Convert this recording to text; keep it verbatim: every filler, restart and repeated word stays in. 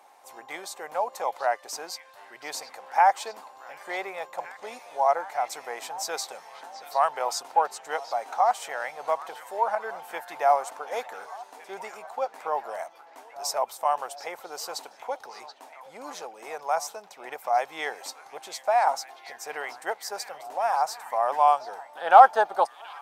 with reduced or no-till practices, reducing compaction, and creating a complete water conservation system. The Farm Bill supports drip by cost sharing of up to four hundred fifty dollars per acre through the EQIP program. This helps farmers pay for the system quickly, usually in less than three to five years, which is fast considering drip systems last far longer. In our typical